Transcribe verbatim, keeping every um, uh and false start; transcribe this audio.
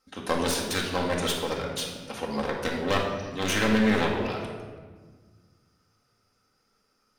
total de set-cents nou metres quadrats, de forma rectangular, lleugerament irregular.